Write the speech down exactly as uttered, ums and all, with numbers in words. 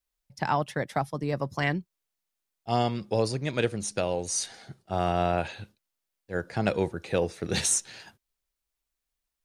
to Altrit Truffle? Do you have a plan? Um, well, I was looking at my different spells. Uh, they're kind of overkill for this.